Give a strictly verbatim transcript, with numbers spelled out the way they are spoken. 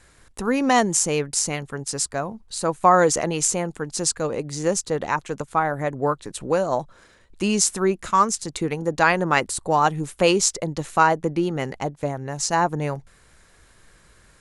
Three men saved San Francisco. So far as any San Francisco existed after the fire had worked its will, these three constituting the dynamite squad who faced and defied the demon at Van Ness Avenue.